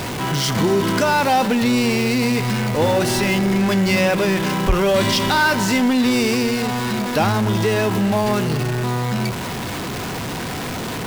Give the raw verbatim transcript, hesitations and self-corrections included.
Жгут корабли, осень мне бы прочь от земли, там, где в море